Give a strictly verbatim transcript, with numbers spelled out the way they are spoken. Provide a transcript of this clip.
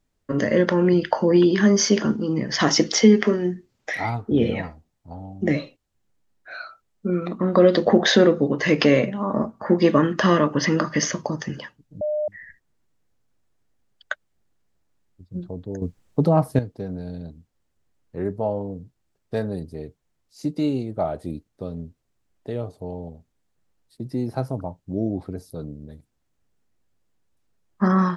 근데 앨범이 거의 한 시간이네요. 사십칠 아, 분이에요. 그래요? 어, 네. 음, 안 그래도 곡수를 보고 되게, 아, 곡이 많다라고 생각했었거든요. 그래서 음, 저도 초등학생 때는 앨범, 때는 이제 씨디가 아직 있던 때여서 씨디 사서 막 모으고 그랬었는데, 아,